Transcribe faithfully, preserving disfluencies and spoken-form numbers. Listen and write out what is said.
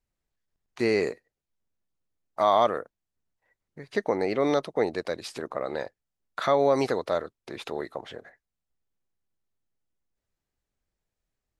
で、あ、ある。結構ね、いろんなとこに出たりしてるからね、顔は見たことあるっていう人多いかもしれない。